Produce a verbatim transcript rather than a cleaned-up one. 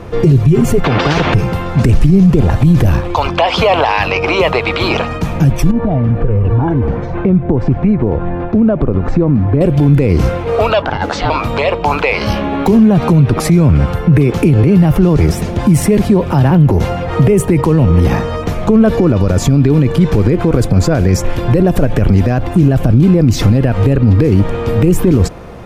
El bien se comparte, defiende la vida, contagia la alegría de vivir, ayuda entre hermanos. En positivo, una producción Verbum Dei. Una producción Verbum Dei. Con la conducción de Elena Flores y Sergio Arango, desde Colombia. Con la colaboración de un equipo de corresponsales de la Fraternidad y la Familia Misionera Verbum Dei desde los